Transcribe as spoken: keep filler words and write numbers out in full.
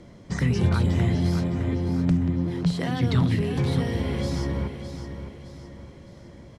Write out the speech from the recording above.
Because I can. And you don't.